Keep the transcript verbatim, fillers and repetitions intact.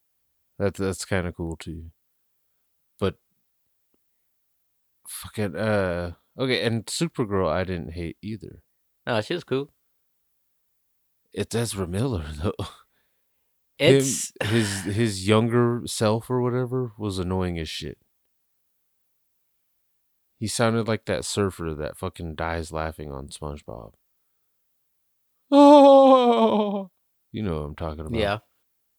That that's kind of cool too. But fucking uh okay, and Supergirl I didn't hate either. No, she was cool. It's Ezra Miller though. It's Him, his his younger self or whatever was annoying as shit. He sounded like that surfer that fucking dies laughing on SpongeBob. Oh, you know what I'm talking about. Yeah.